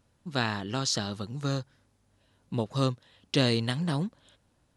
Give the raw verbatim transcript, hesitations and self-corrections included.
và lo sợ vẩn vơ. Một hôm, trời nắng nóng,